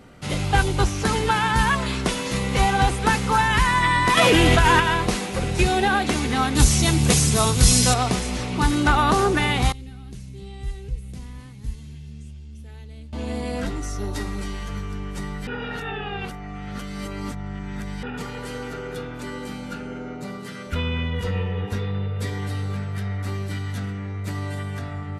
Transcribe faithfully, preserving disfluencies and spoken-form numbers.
De tanto sumar, pierdes la cuenta, porque uno y uno no siempre son dos. Cuando menos piensas, sale el sol.